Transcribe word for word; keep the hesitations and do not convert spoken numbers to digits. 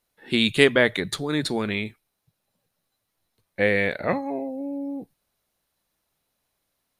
He came back in twenty twenty, and oh,